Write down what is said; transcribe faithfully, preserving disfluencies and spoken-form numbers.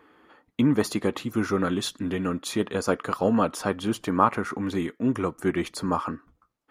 Investigative Journalisten denunziert er seit geraumer Zeit systematisch, um sie unglaubwürdig zu machen.